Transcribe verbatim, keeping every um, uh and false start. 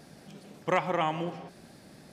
програму